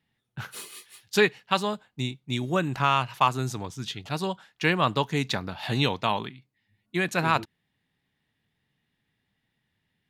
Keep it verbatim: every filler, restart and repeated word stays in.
所以他说你你问他发生什么事情，他说 Draymond 都可以讲得很有道理，因为在他的、嗯